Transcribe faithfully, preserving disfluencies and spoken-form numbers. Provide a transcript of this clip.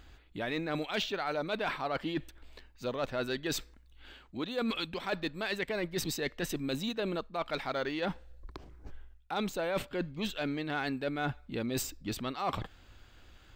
يعني إنها مؤشر على مدى حركية ذرات هذا الجسم، ودي تحدد ما إذا كان الجسم سيكتسب مزيدا من الطاقة الحرارية أم سيفقد جزءا منها عندما يمس جسما آخر.